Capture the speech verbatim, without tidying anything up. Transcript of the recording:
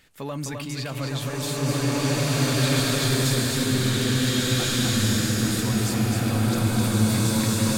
Falamos, Falamos aqui, aqui já várias vezes. vezes.